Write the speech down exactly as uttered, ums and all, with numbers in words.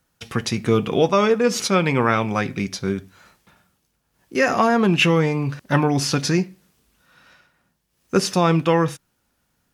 pretty good, although it is turning around lately too. Yeah, I am enjoying Emerald City. This time Dorothy